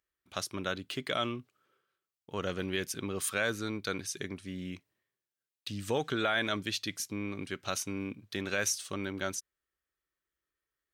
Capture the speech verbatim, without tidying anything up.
passt man da die Kick an. Oder wenn wir jetzt im Refrain sind, dann ist irgendwie die Vocal Line am wichtigsten und wir passen den Rest von dem ganzen